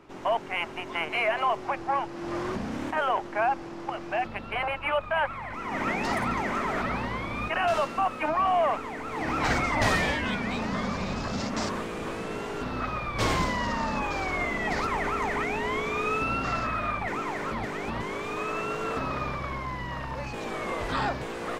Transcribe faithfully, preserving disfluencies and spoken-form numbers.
Okay, C J. Hey, I know a quick route. Hello, cop. What, back again, idiotas? Get out of the fucking road!